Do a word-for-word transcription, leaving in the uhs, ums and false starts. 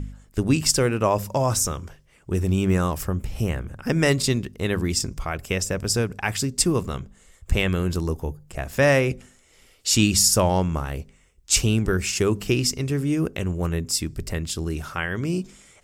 The week started off awesome with an email from Pam. I mentioned in a recent podcast episode, actually two of them. Pam owns a local cafe. She saw my chamber showcase interview and wanted to potentially hire me.